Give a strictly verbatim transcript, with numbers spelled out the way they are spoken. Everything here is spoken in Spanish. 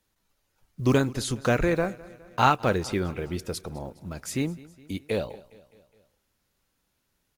Durante su carrera, ha aparecido en revistas como Maxim y Elle.